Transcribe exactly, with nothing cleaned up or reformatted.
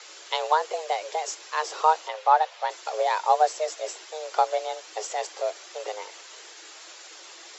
And one thing that gets us hot and bothered when we are overseas is inconvenient access to internet.